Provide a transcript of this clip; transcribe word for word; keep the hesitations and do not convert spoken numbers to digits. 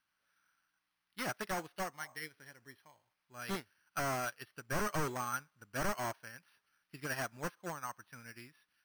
Yeah, I think I would start Mike Davis ahead of Breece Hall. Like, hmm. uh, it's the better O-line, the better offense. He's going to have more scoring opportunities.